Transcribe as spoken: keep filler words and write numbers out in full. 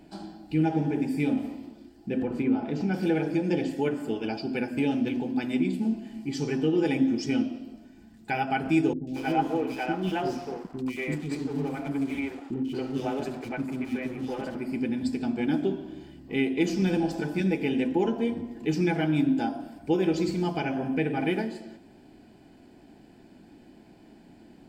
que una competición deportiva. Es una celebración del esfuerzo, de la superación, del compañerismo y sobre todo de la inclusión. Cada partido, cada gol, cada aplauso que estoy seguro van a recibir los jugadores que participen y participen en este campeonato eh, es una demostración de que el deporte es una herramienta poderosísima para romper barreras